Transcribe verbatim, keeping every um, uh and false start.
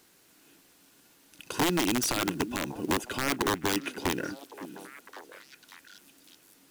Clean the inside of the pump with card or brake cleaner.